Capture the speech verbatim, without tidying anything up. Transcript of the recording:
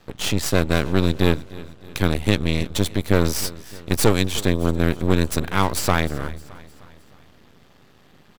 what she said that really did kind of hit me, just because it's so interesting when there when it's an outsider